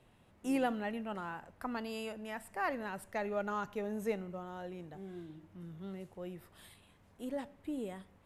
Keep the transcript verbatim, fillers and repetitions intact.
ila mnalindwa na kama ni, ni askari na askari wanawake wenzenu ndo wanawalinda. Mm. Mhm, iko hivyo. Ila pia